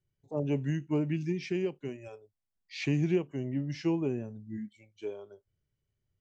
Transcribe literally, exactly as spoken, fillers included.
Anca büyük böyle bildiğin şey yapıyorsun yani. Şehir yapıyorsun gibi bir şey oluyor yani büyüyünce yani.